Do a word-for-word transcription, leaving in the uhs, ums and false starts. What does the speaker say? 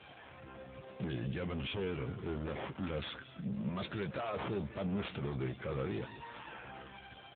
eh, ya van a ser eh, las, las mascletadas del pan nuestro de cada día.